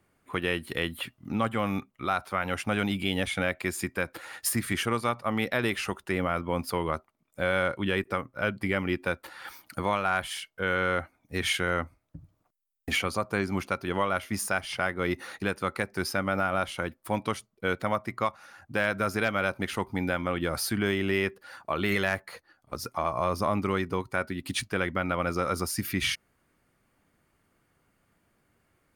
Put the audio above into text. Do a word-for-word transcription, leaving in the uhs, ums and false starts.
hogy egy, egy nagyon látványos, nagyon igényesen elkészített sci-fi sorozat, ami elég sok témát boncolgat. Uh, ugye itt a eddig említett vallás uh, és, uh, és az ateizmus, tehát ugye a vallás visszásságai, illetve a kettő szembenállása egy fontos uh, tematika, de, de azért emellett még sok mindenben ugye a szülői lét, a lélek, az, a, az androidok, tehát ugye kicsit tényleg benne van ez a, ez a sci-fis